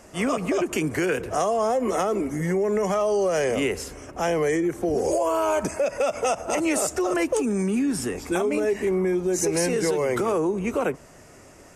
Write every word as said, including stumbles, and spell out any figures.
You, you're looking good. Oh, I'm, I'm, you want to know how old I am? Yes. I am eighty-four. What? And you're still making music. Still I mean, making music and enjoying it. Six years ago, you got to...